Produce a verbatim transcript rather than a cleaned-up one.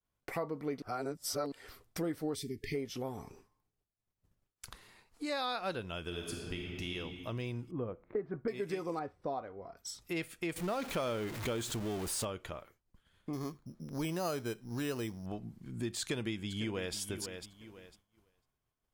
probably, and it's uh, three-fourths of a page long. Yeah, I don't know that it's a big deal. I mean, look... It's a bigger it, deal than I thought it was. If if Noko goes to war with Soko, mm-hmm. we know that really it's going to be the U S that's...